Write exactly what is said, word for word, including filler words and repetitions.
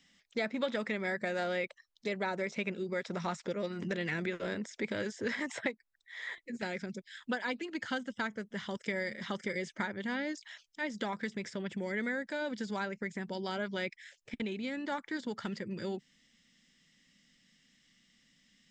Yeah, people joke in America that like they'd rather take an Uber to the hospital than, than an ambulance because it's like it's that expensive. But I think because the fact that the healthcare healthcare is privatized, guys, doctors make so much more in America, which is why, like, for example, a lot of like Canadian doctors will come to will